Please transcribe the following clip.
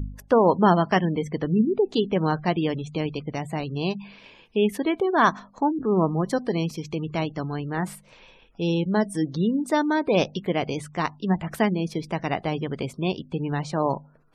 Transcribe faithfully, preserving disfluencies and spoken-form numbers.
と、まあわかるんですけど、耳で聞いてもわかるようにしておいてくださいね。えー、それでは本文をもうちょっと練習してみたいと思います。えー、まず、銀座までいくらですか？今たくさん練習したから大丈夫ですね。言ってみましょう。